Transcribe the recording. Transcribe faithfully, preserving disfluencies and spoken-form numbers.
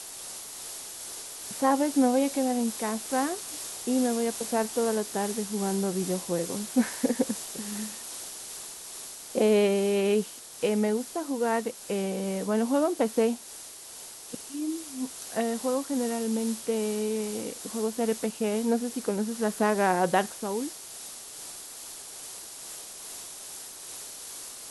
¿Sabes? Me voy a quedar en casa y me voy a pasar toda la tarde jugando videojuegos. Eh, eh, me gusta jugar, eh, bueno, juego en P C y eh, juego generalmente juegos R P G. No sé si conoces la saga Dark Souls.